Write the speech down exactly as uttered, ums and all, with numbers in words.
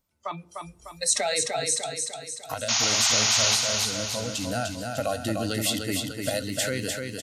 From, from, from Australia, Australia, Australia, Australia, Australia. I don't believe Australia Post has an apology, no, but I do believe she's been badly treated.